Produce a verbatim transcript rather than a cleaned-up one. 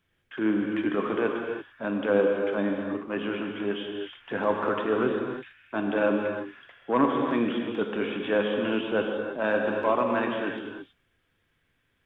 to, to look at it and uh, try and put measures in place to help curtail it. And um, one of the things that they're suggesting is that uh, the bottom exit